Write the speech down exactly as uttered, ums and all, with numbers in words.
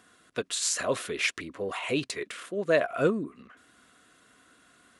that selfish people hate it for their own.